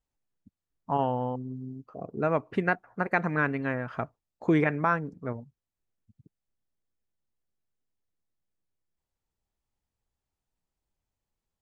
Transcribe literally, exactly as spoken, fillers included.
อ๋อครับแล้วแบบพี่นัดนัดการทำงานยังไงอะครับคุยกันบ้างหรือ